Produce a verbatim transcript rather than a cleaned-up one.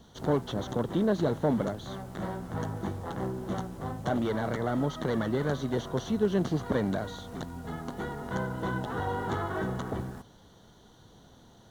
colchas, cortinas y alfombras. También arreglamos cremalleras y descosidos en sus prendas.